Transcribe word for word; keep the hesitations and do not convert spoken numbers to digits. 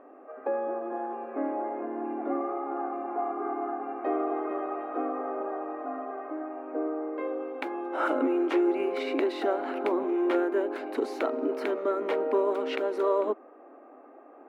همین جوریش یه شهر اومده تو سمت من باش از آب